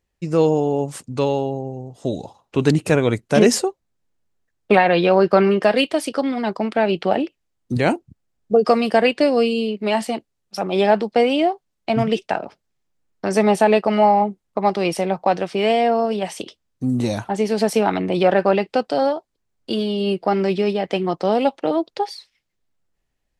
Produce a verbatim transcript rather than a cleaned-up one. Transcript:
y dos, dos jugos. Tú tenés que recolectar En- eso, Claro, yo voy con mi carrito, así como una compra habitual. ¿ya? Voy con mi carrito y voy, me hacen, o sea, me llega tu pedido en un listado. Entonces me sale como, como tú dices, los cuatro fideos y así, Ya. así sucesivamente. Yo recolecto todo y cuando yo ya tengo todos los productos,